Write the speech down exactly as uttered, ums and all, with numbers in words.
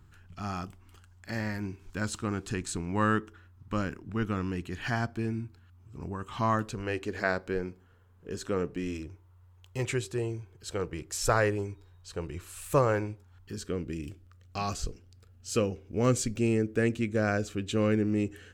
Uh, and that's going to take some work, but we're going to make it happen. We're going to work hard to make it happen. It's going to be interesting. It's going to be exciting. It's going to be fun. It's going to be awesome. So once again, thank you guys for joining me.